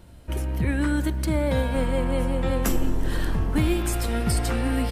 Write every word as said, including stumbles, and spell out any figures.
Through the day, weeks turns to